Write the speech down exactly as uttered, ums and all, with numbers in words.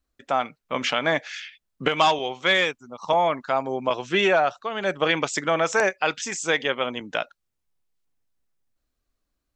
איתן, לא משנה, במה הוא עובד, נכון, כמה הוא מרוויח, כל מיני דברים בסגנון הזה, על בסיס זה גבר נמדד.